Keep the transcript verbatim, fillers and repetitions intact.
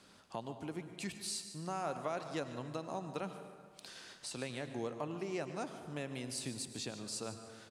Han opplever Guds nærvær gjennom den andre. Så lenge jeg går alene med min synsbekjennelse,